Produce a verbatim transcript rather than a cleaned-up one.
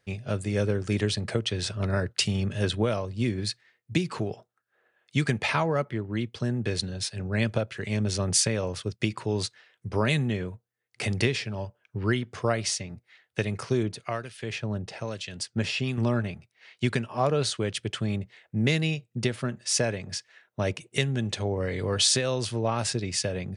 of the other leaders and coaches on our team as well use Be Cool. You can power up your Replen business and ramp up your Amazon sales with Be Cool's brand new conditional repricing that includes artificial intelligence, machine learning. You can auto switch between many different settings like inventory or sales velocity settings